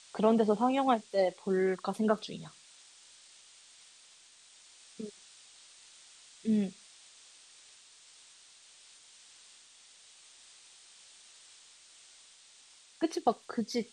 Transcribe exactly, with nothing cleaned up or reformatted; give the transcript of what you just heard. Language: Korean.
그런 데서 상영할 때 볼까 생각 중이야. 음, 음, 그치, 막, 그치.